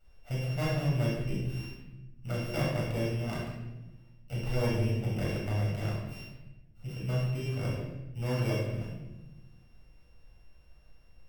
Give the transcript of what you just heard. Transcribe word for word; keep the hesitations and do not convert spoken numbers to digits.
Hekmana majlis bersama dengan employee pembeli mereka itu nanti ke Noria